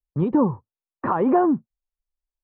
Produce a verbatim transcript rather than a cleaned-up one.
に頭、開眼。